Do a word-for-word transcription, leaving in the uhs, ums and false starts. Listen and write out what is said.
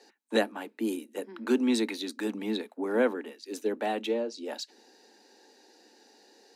that might be, that mm-hmm. good music is just good music, wherever it is. Is there bad jazz? Yes.